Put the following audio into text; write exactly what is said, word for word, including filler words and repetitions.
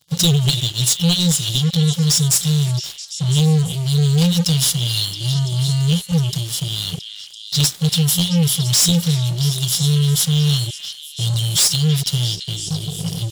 So it's not easy, twenty-four sixteen, one, one minute of fire, one, one movement of fire. Just put your finger from seeking above the flaming fire, and your stove top, and